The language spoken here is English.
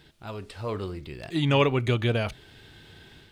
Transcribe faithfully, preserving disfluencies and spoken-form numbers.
I would totally do that. You know what it would go good after?